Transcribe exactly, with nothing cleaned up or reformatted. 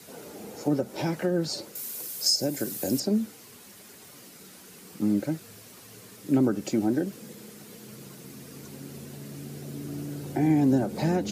For the Packers, Cedric Benson. Okay. Number to two hundred. And then a patch